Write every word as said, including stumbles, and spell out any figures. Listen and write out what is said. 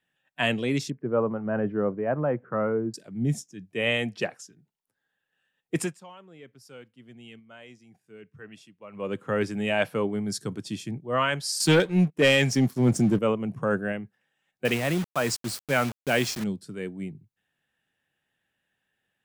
and Leadership Development Manager of the Adelaide Crows, Mister Dan Jackson. It's a timely episode given the amazing third premiership won by the Crows in the A F L Women's Competition, where I am certain Dan's influence and development program that he had in place was foundational to their win.